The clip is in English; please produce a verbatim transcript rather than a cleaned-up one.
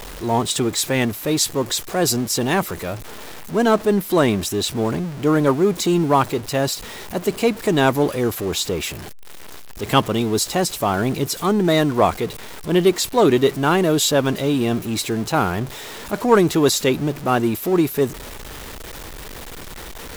launched to expand Facebook's presence in Africa, went up in flames this morning during a routine rocket test at the Cape Canaveral Air Force Station. The company was test-firing its unmanned rocket when it exploded at nine oh seven a m Eastern Time, according to a statement by the forty-fifth